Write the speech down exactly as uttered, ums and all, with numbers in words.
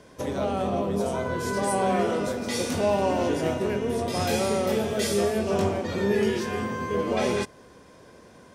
Clouds, the stars, the falls eclipsed by earth, yellow and green, the white.